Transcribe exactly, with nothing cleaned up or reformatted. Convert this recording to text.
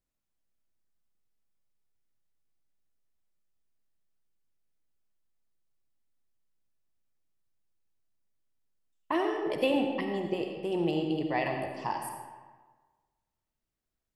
Um, they, I mean, they they may be right on the cusp.